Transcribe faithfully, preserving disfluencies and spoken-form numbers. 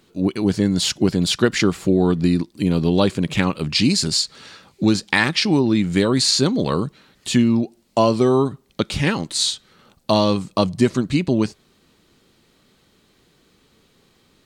w- within the, within Scripture for the you know the life and account of Jesus was actually very similar to other accounts of of different people with